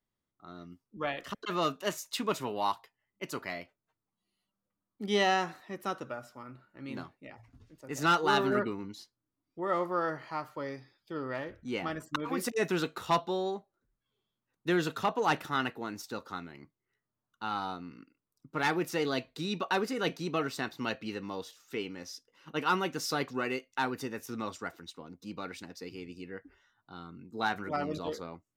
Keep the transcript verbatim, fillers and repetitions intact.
Um, right. Kind of a that's too much of a walk. It's okay. Yeah, it's not the best one. I mean, no. yeah, it's, okay. It's not Lavender we're, Booms. We're over halfway through, right? Yeah. Minus the movie. I would say that there's a couple. There's a couple iconic ones still coming. Um, but I would say like Ghee. I would say like Ghee Butter Snaps might be the most famous. Like on like the Psych Reddit, I would say that's the most referenced one. Ghee Butter Snaps, aka the heater. Um, Lavender, Lavender Booms also.